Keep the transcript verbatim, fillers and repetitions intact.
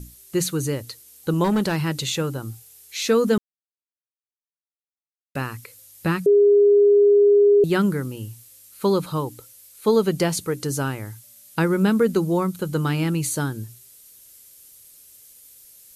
This was it. The moment I had to show them. Show them back. Back. Younger me. Full of hope. Full of a desperate desire. I remembered the warmth of the Miami sun.